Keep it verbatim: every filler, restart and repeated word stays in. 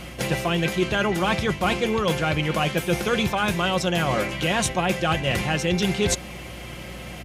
To find the kit that'll rock your bike and world, driving your bike up to thirty-five miles an hour, gas bike dot net has engine kits